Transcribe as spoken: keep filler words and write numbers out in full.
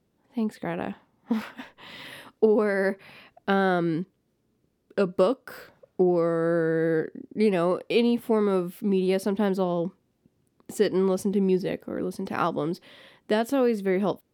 Thanks, Greta. Or um, a book, or, you know, any form of media. Sometimes I'll sit and listen to music or listen to albums. That's always very helpful.